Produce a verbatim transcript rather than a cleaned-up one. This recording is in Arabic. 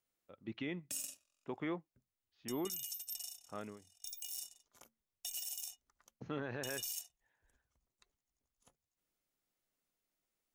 بكين، طوكيو، سيول، هانوي. ماشي.